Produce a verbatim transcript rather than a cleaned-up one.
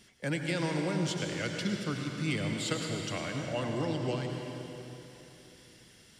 and again on Wednesday at two thirty p m Central Time on Worldwide